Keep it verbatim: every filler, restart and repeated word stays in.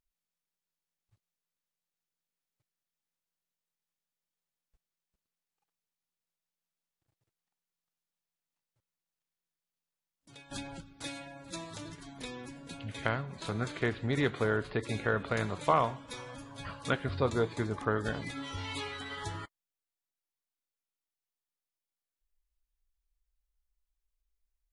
Okay, so in this case, media player is taking care of playing the file. And I can still go through the program.